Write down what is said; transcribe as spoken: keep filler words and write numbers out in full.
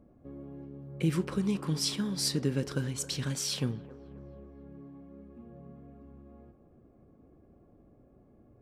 et vous prenez conscience de votre respiration.